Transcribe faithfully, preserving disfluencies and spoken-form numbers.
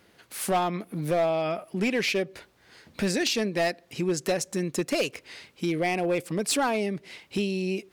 from the leadership position that he was destined to take. He ran away from Mitzrayim. He